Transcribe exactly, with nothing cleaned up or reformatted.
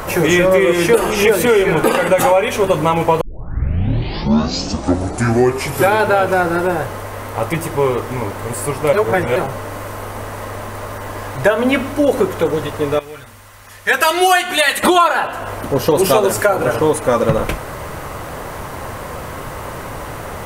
Че, и ты все, все, все ему, ты когда говоришь вот одному потом... Ты его отчитываешь. Да, да, да, да, да. А ты типа, ну, рассуждаешь. Ну, да? Да мне похуй, кто будет недоволен. Это мой, блядь, город! Ушел, Ушел с кадра. Ушел с кадра, да.